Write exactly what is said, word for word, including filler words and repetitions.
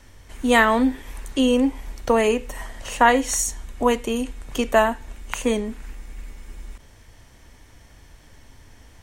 Iawn, un, dweud, llais, wedi, gyda, llun.